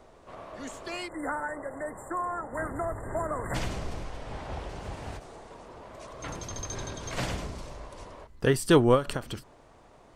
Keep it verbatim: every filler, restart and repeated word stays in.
You stay behind and make sure we're not followed. They still work after